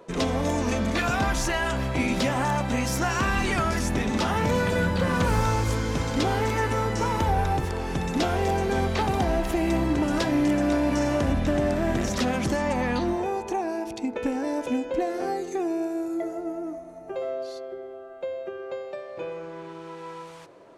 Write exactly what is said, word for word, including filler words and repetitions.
Улыбнешься, и я признаюсь, ты моя любовь, моя любовь, моя любовь и моя радость. Каждое утро в тебя влюбляюсь.